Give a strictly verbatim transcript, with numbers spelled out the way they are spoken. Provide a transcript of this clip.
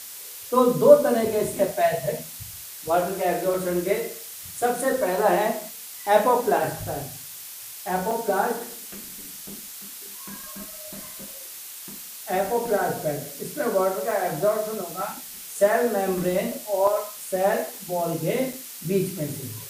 तो दो तरह के इसके पैथ है वाटर के एब्जॉर्प्शन के। सबसे पहला है apoplast path. Apoplast apoplast path इसमें वाटर का एब्जॉर्प्शन होगा सेल मेम्ब्रेन और सेल वॉल के बीच में से।